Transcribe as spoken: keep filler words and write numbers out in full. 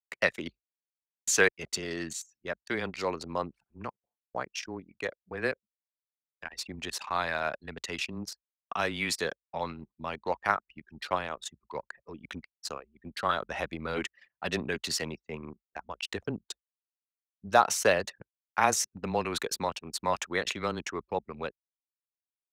heavy. So it is, yep, three hundred dollars a month. I'm not quite sure what you get with it. I assume just higher limitations. I used it on my Grok app. You can try out Super Grok, or you can, sorry, you can try out the heavy mode. I didn't notice anything that much different. That said, as the models get smarter and smarter, we actually run into a problem where